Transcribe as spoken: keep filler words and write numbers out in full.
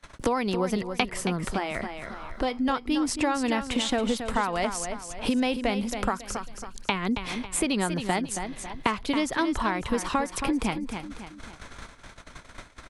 Thorny was an excellent player, but not being strong enough to show his prowess, he made Ben his proxy, and, sitting on the fence, acted as umpire to his heart's content.